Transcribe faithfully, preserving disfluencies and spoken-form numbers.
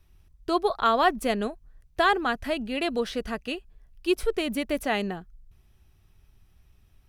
তবু আওয়াজ যেন তাঁর মাথায় গেড়ে বসে থাকে, কিছুতে যেতে চায় না।